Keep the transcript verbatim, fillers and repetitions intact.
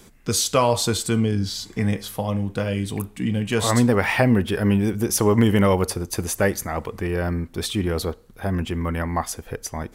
the star system is in its final days, or you know, just I mean, they were hemorrhaging. I mean, so we're moving over to the to the States now, but the um, the studios were hemorrhaging money on massive hits like